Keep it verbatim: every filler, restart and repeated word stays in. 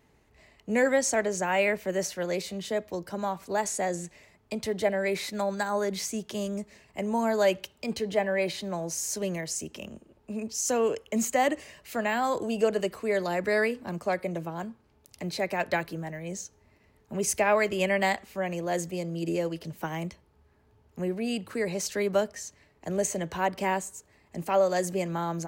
Nervous, our desire for this relationship will come off less as intergenerational knowledge seeking and more like intergenerational swinger seeking. So instead, for now, we go to the Queer Library on Clark and Devon and check out documentaries. And we scour the internet for any lesbian media we can find. And we read queer history books and listen to podcasts and follow lesbian moms